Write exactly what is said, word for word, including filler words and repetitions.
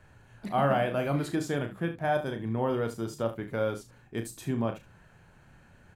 All right, like I'm just going to stay on a crit path and ignore the rest of this stuff because it's too much.